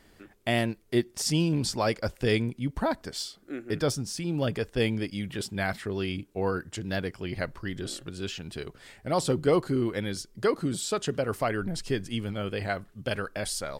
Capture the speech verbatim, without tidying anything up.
And it seems like a thing you practice. Mm-hmm. It doesn't seem like a thing that you just naturally or genetically have predisposition to. And also Goku and his Goku's such a better fighter than his kids, even though they have better S cells.